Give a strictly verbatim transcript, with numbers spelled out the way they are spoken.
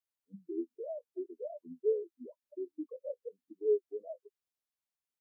inda yake a ko da abin da ya iya ko su kasashen turai ko na